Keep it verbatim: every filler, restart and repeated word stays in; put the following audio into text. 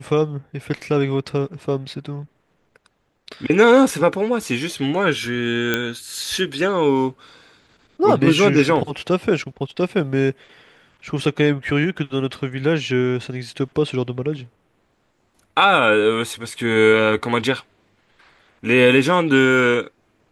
femme et faites-la avec votre femme, c'est tout. Mais non, non, c'est pas pour moi, c'est juste moi, je subviens aux, aux Non, mais besoins je, des je gens. comprends tout à fait, je comprends tout à fait, mais je trouve ça quand même curieux que dans notre village, euh, ça n'existe pas ce genre de maladie. Ah, euh, c'est parce que, euh, comment dire, les, les gens de,